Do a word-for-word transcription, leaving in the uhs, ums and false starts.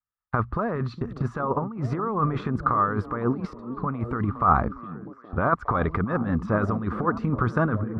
have pledged to sell only zero-emissions cars by at least twenty thirty-five. That's quite a commitment, as only fourteen percent of new